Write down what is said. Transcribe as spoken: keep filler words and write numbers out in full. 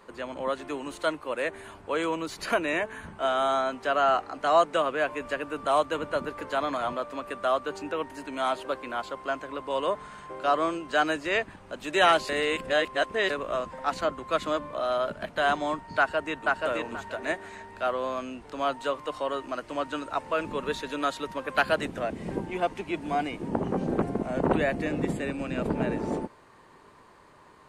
যেমন ওরা যদি অনুষ্ঠান করে ওই অনুষ্ঠানে যারা দাওয়াত দেওয়া হবে যাকে দাওয়াত দেওয়া হবে তাদেরকে জানানো হয় আমরা তোমাকে দাওয়াত দেওয়ার চিন্তা করতেছি, তুমি আসবা কিনা, আসার প্ল্যান থাকলে বলো। কারণ জানে যে যদি আসে আসা ঢোকার সময় একটা অ্যামাউন্ট টাকা দিয়ে টাকা দিয়ে অনুষ্ঠানে, কারণ তোমার যত খরচ মানে তোমার জন্য আপ্যায়ন করবে সেজন্য আসলে তোমাকে টাকা দিতে হয়। You have to give money to attend this ceremony of marriage.